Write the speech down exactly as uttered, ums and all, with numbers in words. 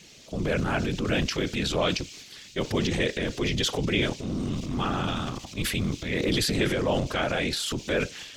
com o Bernardo, e durante o episódio eu pude, eu pude descobrir uma... Enfim, ele se revelou um cara aí super